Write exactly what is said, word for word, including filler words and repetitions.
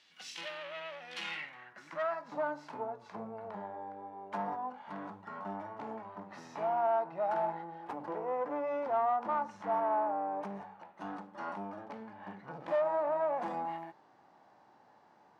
That's just what you want. 'Cause I got my baby on my side.